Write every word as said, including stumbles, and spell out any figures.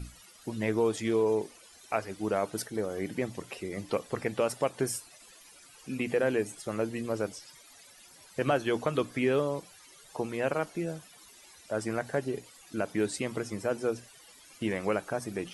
un negocio asegurado, pues que le va a ir bien, porque en, to porque en todas partes literales son las mismas salsas. Es más, yo cuando pido comida rápida, así en la calle, la pido siempre sin salsas y vengo a la casa y le echo